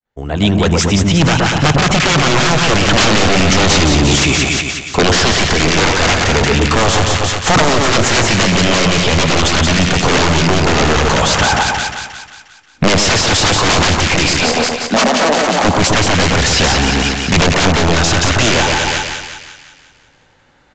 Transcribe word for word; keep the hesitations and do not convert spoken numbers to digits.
Una lingua distintiva, ma praticavano anche rituali religiosi unici. Conosciuti per il loro carattere bellicoso, furono influenzati da belloni che avevano stabilito colonie lungo la loro costa. Nel sesto secolo avanti Cristo, conquistata dai persiani, diventando una satrapia,